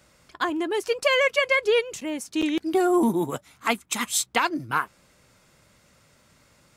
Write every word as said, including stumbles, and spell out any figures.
I'm the most intelligent and interesting. No, I've just done my...